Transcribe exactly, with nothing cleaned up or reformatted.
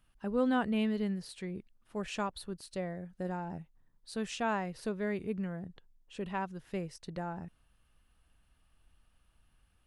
I will not name it in the street, for shops would stare, that I, so shy, so very ignorant, should have the face to die.